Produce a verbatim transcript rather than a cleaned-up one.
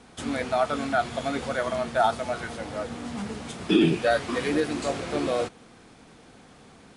ఎన్ని ఆటోలు ఉన్నాయి, అంతమంది కూడా ఎవరంటే ఆశ్రమ విషయం కాదు. తెలుగుదేశం ప్రభుత్వంలో